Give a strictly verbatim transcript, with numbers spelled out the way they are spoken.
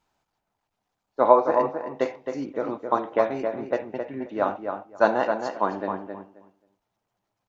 Zu Hause entdeckt sie ihren Freund Gary im Bett mit Lydia, seiner Ex-Freundin.